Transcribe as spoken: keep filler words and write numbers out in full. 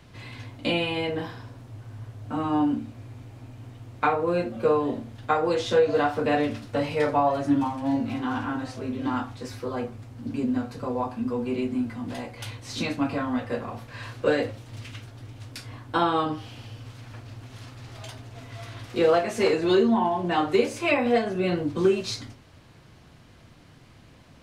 And um, I would go, I would show you, but I forgot it. The hairball is in my room, and I honestly do not just feel like getting up to go walk and go get it, then come back. It's a chance my camera might cut off. But um, yeah, like I said, it's really long. Now this hair has been bleached